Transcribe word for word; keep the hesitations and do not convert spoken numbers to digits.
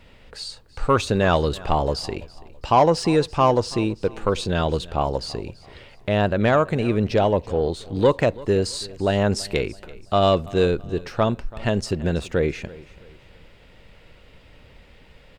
Personnel is policy. Policy is policy, but personnel is policy. And American evangelicals look at this landscape of the, the Trump-Pence administration